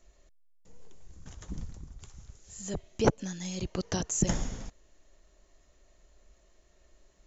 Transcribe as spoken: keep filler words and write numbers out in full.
запятнанная репутация